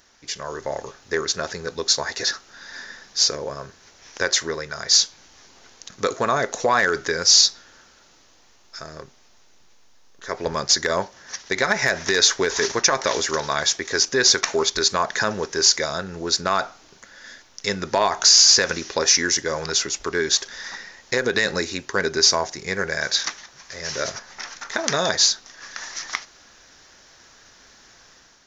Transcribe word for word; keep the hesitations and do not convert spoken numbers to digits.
H and R revolver. There is nothing that looks like it. So um, that's really nice. But when I acquired this uh, a couple of months ago, the guy had this with it, which I thought was real nice, because this, of course, does not come with this gun, was not in the box seventy plus years ago when this was produced. Evidently, he printed this off the internet, and uh, kind of nice.